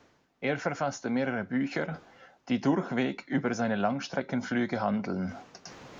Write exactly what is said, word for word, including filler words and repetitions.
Er verfasste mehrere Bücher, die durchweg über seine Langstreckenflüge handeln.